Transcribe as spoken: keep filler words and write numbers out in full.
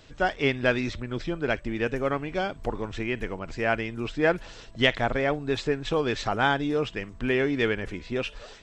en la disminución de la actividad económica, por consiguiente comercial e industrial, y acarrea un descenso de salarios, de empleo y de beneficios.